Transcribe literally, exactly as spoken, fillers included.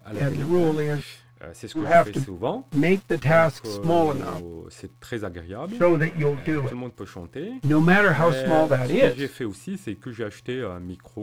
and the rule is euh, c'est ce que you have to souvent. Make the task Donc, small enough. C'est très agréable. So that you'll do Tout it. Le monde peut chanter. No matter how small that is. Ce que j'ai fait aussi, c'est que j'ai acheté un micro